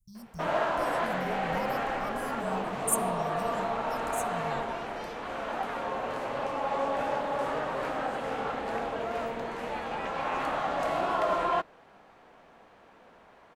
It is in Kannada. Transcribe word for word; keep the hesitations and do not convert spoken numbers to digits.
ಈ ಪಯಣವು ಭಾರತ್ ಅಭಿಯಾನ ಸಿನಿಮಾದ ನಟಿಸಿದರು.